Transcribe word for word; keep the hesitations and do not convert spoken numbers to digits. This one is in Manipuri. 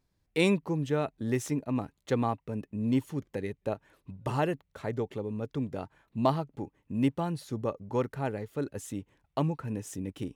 ꯏꯪ ꯀꯨꯝꯖꯥ ꯂꯤꯁꯤꯡ ꯑꯃ ꯆꯃꯥꯄꯟ ꯅꯤꯐꯨ ꯇꯔꯦꯠꯇ ꯚꯥꯔꯠ ꯈꯥꯏꯗꯣꯛꯂꯕ ꯃꯇꯨꯡꯗ ꯃꯍꯥꯛꯄꯨ ꯅꯤꯄꯥꯟ ꯁꯨꯕ ꯒꯣꯔꯈꯥ ꯔꯥꯏꯐꯜ ꯑꯁꯤ ꯑꯃꯨꯛ ꯍꯟꯅ ꯁꯤꯟꯅꯈꯤ꯫